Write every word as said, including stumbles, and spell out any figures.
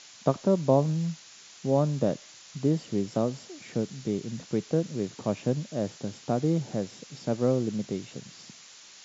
Doctor Bong warned that these results should be interpreted with caution as the study has several limitations